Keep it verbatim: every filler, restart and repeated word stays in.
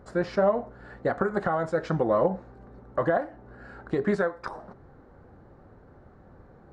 this show? Yeah, put it in the comment section below. Okay? Okay, peace out.